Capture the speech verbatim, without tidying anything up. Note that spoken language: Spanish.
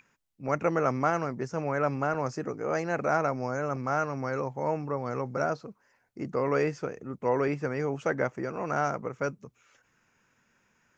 muéstrame las manos, empieza a mover las manos así, lo que vaina rara, mover las manos, mover los hombros, mover los brazos, y todo lo hizo, todo lo hice, me dijo, usa gafas, y yo no, nada, perfecto.